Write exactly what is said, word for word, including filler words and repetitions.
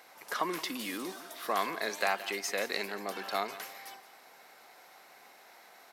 Coming to you from, as Daft J said in her mother tongue,